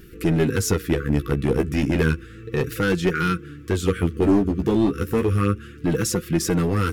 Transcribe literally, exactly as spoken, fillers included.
لكن للأسف يعني قد يؤدي إلى فاجعة تجرح القلوب وبضل أثرها للأسف لسنوات